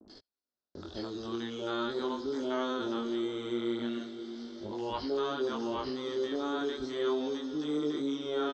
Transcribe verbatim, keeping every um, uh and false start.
الحمد لله رب العالمين الرحمن الرحيم مالك يوم الدين